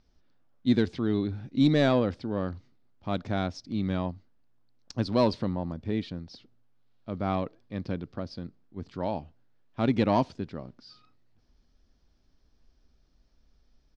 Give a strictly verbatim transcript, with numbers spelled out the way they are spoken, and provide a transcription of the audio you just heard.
either through email or through our podcast email, as well as from all my patients, about antidepressant withdrawal, how to get off the drugs.